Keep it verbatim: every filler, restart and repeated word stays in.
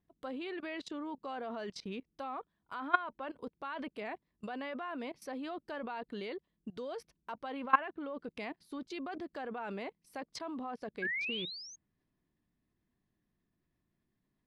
पहिल बेर शुरू कऽ रहल छी तँ अहाँ अपन उत्पादकेँ बनयबामे सहयोग करबाक लेल दोस्त आ परिवारक लोककेँ सूचीबद्ध करबामे सक्षम भऽ सकैत छी।